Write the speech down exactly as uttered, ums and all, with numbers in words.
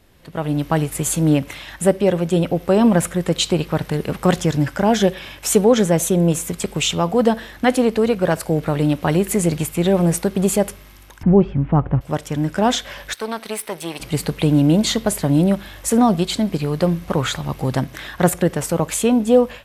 Управление полиции семьи. За первый день О П М раскрыто четыре квартирных кражи. Всего же за семь месяцев текущего года на территории городского управления полиции зарегистрированы сто пятьдесят восемь фактов квартирных краж, что на триста девять преступлений меньше по сравнению с аналогичным периодом прошлого года. Раскрыто сорок семь дел.